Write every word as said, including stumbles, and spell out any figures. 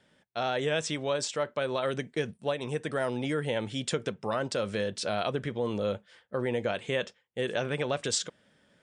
Uh, yes, he was struck by or the uh, lightning hit the ground near him. He took the brunt of it. Uh, other people in the arena got hit. It, I think it left a scar